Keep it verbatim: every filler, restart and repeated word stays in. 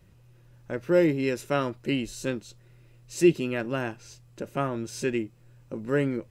I pray he has found peace, since, seeking at last to found the city of bring